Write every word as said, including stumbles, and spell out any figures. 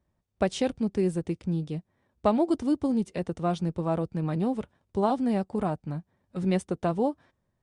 Почерпнутые из этой книги помогут выполнить этот важный поворотный маневр плавно и аккуратно, вместо того,